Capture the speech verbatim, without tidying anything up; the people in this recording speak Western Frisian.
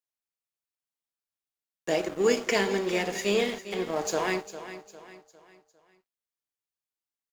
Bij de boei kamen Hearrenfean en Wâldsein.